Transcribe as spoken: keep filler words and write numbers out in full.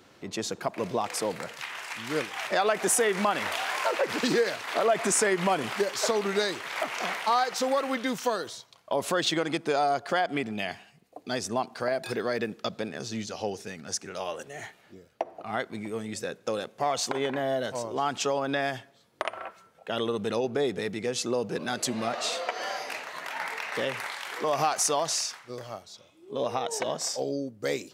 It's just a couple of blocks over. Really? Hey, I like to save money. I like to, yeah. I like to save money. Yeah, so do they. All right, so what do we do first? Oh, first you're gonna get the uh, crab meat in there. Nice lump crab, put it right in, up in there. Let's use the whole thing. Let's get it all in there. Yeah. All right, we're gonna use that, throw that parsley in there, that's parsley. Cilantro in there. Got a little bit of Old Bay, baby. Just a little bit, not too much. Okay, a little hot sauce. A little hot sauce. A little hot sauce. Old Bay.